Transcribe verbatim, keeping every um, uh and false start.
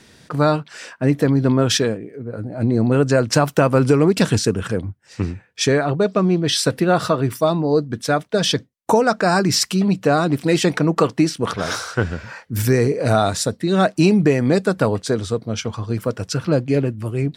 כבר, אני תמיד אומר ש... אני אומר את זה על צוותא, אבל זה לא מתייחס אליכם. שהרבה פעמים יש סטירה חריפה מאוד בצוותא, שכל הקהל הסכים איתה, לפני שהם קנו כרטיס בכלל. והסטירה, אם באמת אתה רוצה לעשות משהו חריף, אתה צריך להגיע לדברים